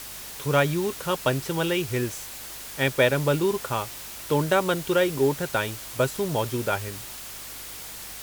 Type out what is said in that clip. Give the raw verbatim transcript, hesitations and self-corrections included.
थुराइयूर खां Panchamalai hills ऐं पेरम्बलूर खां तोंडामंतुराइ ॻोठ ताईं बसूं मौजूदु आहिनि।